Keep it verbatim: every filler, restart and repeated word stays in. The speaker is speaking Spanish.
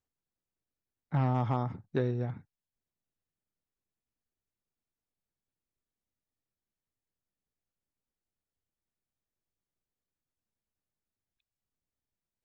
Ajá, ya, ya, ya.